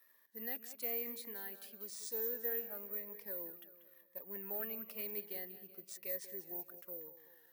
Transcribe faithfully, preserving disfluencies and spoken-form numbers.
The next day and night he was so very hungry and cold that when morning came again he could scarcely walk at all.